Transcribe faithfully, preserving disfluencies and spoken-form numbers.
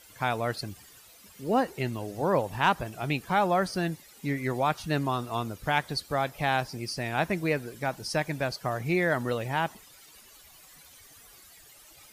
Kyle Larson. What in the world happened? I mean, Kyle Larson, you're, you're watching him on, on the practice broadcast, and he's saying, I think we have got the second best car here. I'm really happy.